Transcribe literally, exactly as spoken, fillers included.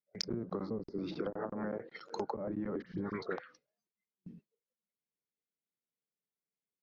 inzego zose z ishyirahamwe kuko ariyo ishinzwe